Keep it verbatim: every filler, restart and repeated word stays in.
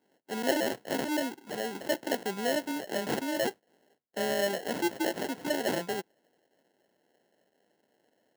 ان انا اهم الفكره في بلادنا الأخيرة اشوف نفسي فيها.